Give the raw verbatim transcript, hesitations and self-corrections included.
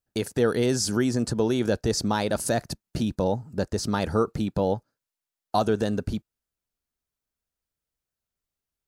if there is reason to believe that this might affect people, that this might hurt people other than the people